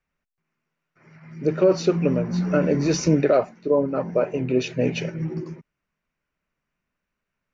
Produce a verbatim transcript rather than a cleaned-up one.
The code supplements an existing draft drawn up by English Nature.